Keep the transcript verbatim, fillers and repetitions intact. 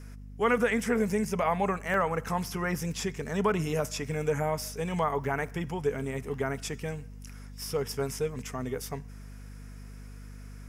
One of the interesting things about our modern era when it comes to raising chicken, anybody here has chicken in their house? Any of my organic people, they only eat organic chicken? It's so expensive, I'm trying to get some.